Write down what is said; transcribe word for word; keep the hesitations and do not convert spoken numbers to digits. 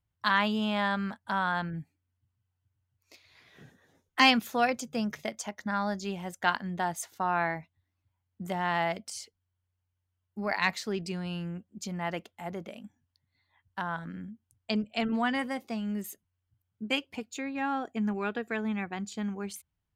I am um I am floored to think that technology has gotten thus far that we're actually doing genetic editing. Um, and, and one of the things, big picture, y'all, in the world of early intervention, we're